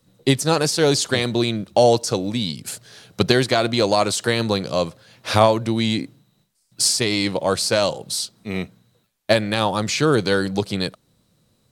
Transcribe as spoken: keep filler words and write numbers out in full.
it's not necessarily scrambling all to leave, but there's got to be a lot of scrambling of how do we save ourselves? Mm. And now I'm sure they're looking at